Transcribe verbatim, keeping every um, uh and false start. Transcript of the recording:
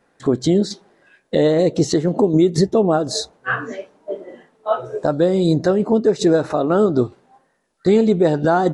biscoitinhos é, que sejam comidos e tomados. Amém. Tá bem? Então, enquanto eu estiver falando, tenha liberdade